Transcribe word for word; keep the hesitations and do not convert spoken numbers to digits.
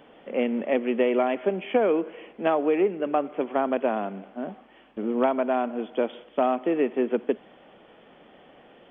in everyday life and show, now we're in the month of Ramadan. Huh? Ramadan has just started. It is a